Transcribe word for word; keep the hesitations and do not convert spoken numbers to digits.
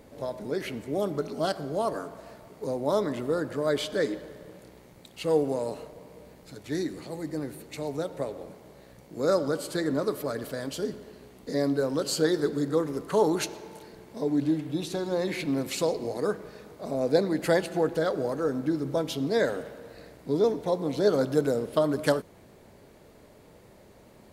Population for one, but lack of water. Well, Wyoming's a very dry state. So uh, I said, gee, how are we going to solve that problem? Well, let's take another flight of fancy, and uh, let's say that we go to the coast, uh, we do desalination of salt water, uh, then we transport that water and do the Bunsen there. Well, the only problem is that I did uh, found a calculation.